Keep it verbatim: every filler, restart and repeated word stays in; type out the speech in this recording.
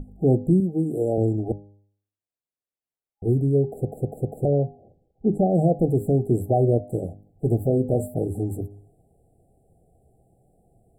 will be re-airing Radio Claire, which I happen to think is right up there for the very best versions of